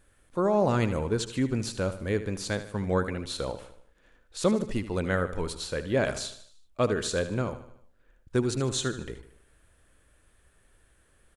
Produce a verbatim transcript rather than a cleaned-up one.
For all I know, this Cuban stuff may have been sent from Morgan himself. Some of the people in Mariposa said yes, others said no. There was no certainty.